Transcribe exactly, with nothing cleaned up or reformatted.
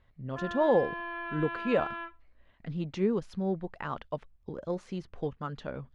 Not at all. Look here. And he drew a small book out of Elsie's portmanteau